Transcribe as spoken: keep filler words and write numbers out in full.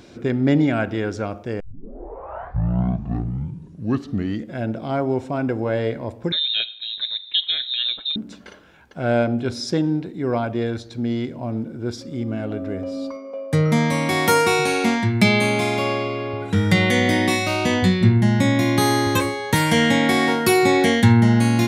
There are many ideas out there with me, and I will find a way of putting um, just send your ideas to me on this email address.